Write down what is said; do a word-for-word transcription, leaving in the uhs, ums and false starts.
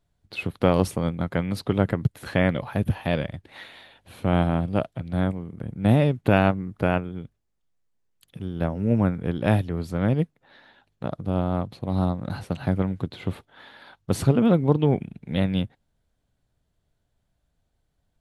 شفتها اصلا انها كان الناس كلها كانت بتتخانق وحياتها حالة يعني. فلا انها النهائي بتاع بتاع ال- ال- عموما الاهلي والزمالك، لا ده بصراحة من احسن الحاجات اللي ممكن تشوفها. بس خلي بالك برضو يعني.